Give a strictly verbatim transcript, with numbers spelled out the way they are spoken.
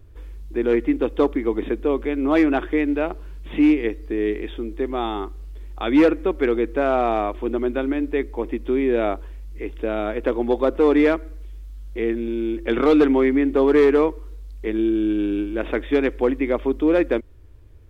de los distintos tópicos que se toquen. No hay una agenda, sí, este, es un tema abierto, pero que está fundamentalmente constituida esta, esta convocatoria, el, el rol del movimiento obrero, el, las acciones políticas futuras y también